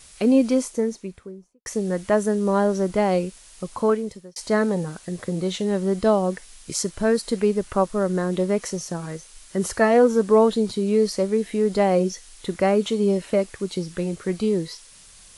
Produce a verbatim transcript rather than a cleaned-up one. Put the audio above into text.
Any distance between six and a dozen miles a day, according to the stamina and condition of the dog, is supposed to be the proper amount of exercise, and scales are brought into use every few days to gauge the effect which is being produced.